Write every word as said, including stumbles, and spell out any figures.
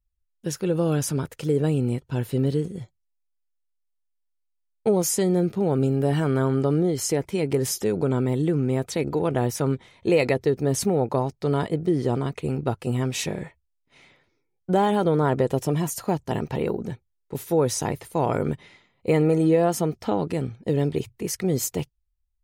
Det skulle vara som att kliva in i ett parfymeri. Åsynen påminde henne om de mysiga tegelstugorna med lummiga trädgårdar som legat ut med smågatorna i byarna kring Buckinghamshire. Där hade hon arbetat som hästskötare en period, på Forsyth Farm, i en miljö som tagen ur en brittisk mysdeck.